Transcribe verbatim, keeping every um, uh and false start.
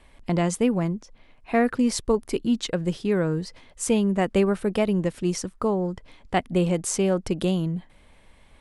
And as they went, Heracles spoke to each of the heroes, saying that they were forgetting the fleece of gold that they had sailed to gain.